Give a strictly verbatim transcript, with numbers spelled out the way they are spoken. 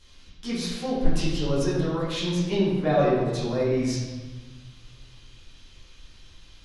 Gives full particulars and directions invaluable to ladies.